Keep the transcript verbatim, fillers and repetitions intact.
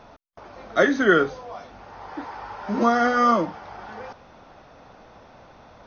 Are you serious? Wow.